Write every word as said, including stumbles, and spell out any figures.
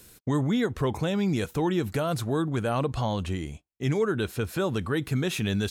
where we are proclaiming the authority of God's Word without apology, in order to fulfill the Great Commission in this